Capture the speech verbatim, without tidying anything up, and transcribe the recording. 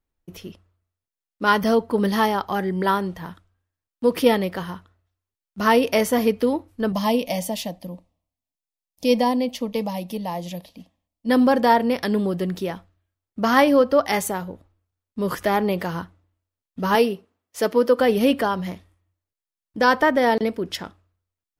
थी। माधव कुम्हलाया और म्लान था। मुखिया ने कहा, भाई ऐसा हितु न भाई ऐसा शत्रु। केदार ने छोटे भाई की लाज रख ली। नंबरदार ने अनुमोदन किया, भाई हो तो ऐसा हो। मुख्तार ने कहा, भाई सपूतों का यही काम है। दाता दयाल ने पूछा,